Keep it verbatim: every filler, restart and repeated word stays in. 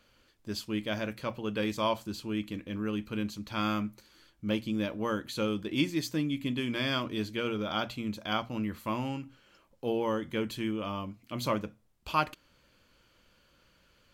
this week. I had a couple of days off this week and, and really put in some time making that work. So the easiest thing you can do now is go to the iTunes app on your phone, or go to, um, I'm sorry, the podcast.